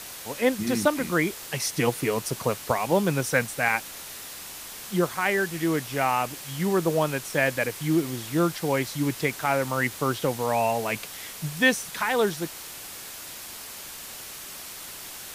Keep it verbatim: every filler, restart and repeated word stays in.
And to some degree, I still feel it's a Cliff problem in the sense that you're hired to do a job. You were the one that said that if you it was your choice, you would take Kyler Murray first overall. Like this, Kyler's the